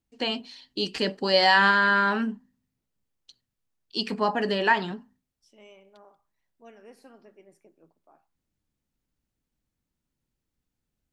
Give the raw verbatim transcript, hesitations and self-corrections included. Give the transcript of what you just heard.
y que pueda y que pueda perder el año. Sí, no. Bueno, de eso no te tienes que preocupar.